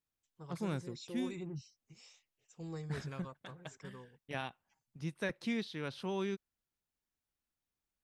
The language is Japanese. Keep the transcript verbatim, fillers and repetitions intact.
なんかあ、そうなんですよ。全然醤九、油にそんなイメージなかったんですけど。いや、実は九州は醤油